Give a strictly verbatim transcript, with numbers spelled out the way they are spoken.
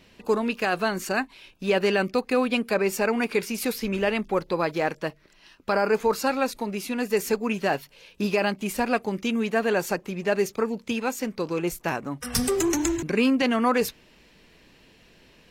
económica avanza y adelantó que hoy encabezará un ejercicio similar en Puerto Vallarta para reforzar las condiciones de seguridad y garantizar la continuidad de las actividades productivas en todo el estado. Rinden honores